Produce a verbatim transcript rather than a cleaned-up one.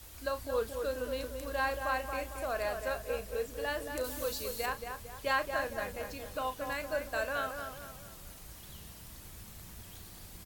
इतलो फोर्स करूनय पुराय पार्टेंत सोऱ्याचो एकच ग्लास घेवन बशिल्ल्या त्या तरणाट्याची तोखणाय करतालो हांव.